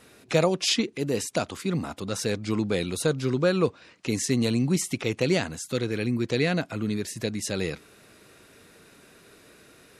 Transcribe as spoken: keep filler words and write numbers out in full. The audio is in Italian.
Carocci ed è stato firmato da Sergio Lubello. Sergio Lubello che insegna linguistica italiana, storia della lingua italiana all'Università di Salerno.